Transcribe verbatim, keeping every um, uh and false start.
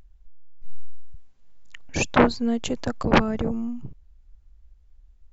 что значит аквариум